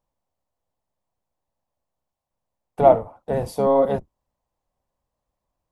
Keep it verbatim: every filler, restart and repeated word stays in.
Claro, eso es